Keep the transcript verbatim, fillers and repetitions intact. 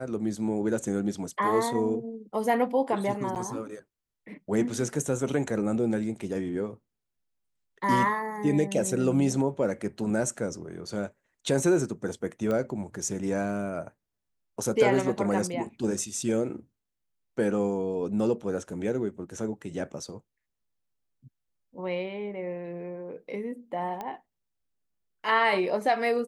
lo mismo, hubieras tenido el mismo Ah, esposo, o sea, no puedo tus cambiar hijos no nada. sabrían. Güey, pues es que estás reencarnando en alguien que ya vivió. Y tiene que hacer lo Ah, mismo para que tú nazcas, güey. O sea, chance desde tu perspectiva como que sería, o sea, sí, tal a lo vez lo mejor tomarías cambiar. como tu decisión, pero no lo podrás cambiar, güey, porque es algo que ya pasó. Bueno, eso está. Ay, o sea, me